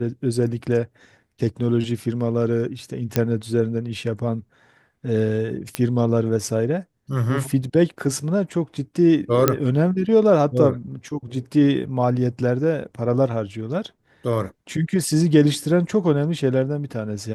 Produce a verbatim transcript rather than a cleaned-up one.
özellikle teknoloji firmaları, işte internet üzerinden iş yapan e, firmalar vesaire Hı bu hı. feedback kısmına çok ciddi e, Doğru. önem veriyorlar. Hatta Doğru. çok ciddi maliyetlerde paralar harcıyorlar. Doğru. Çünkü sizi geliştiren çok önemli şeylerden bir tanesi.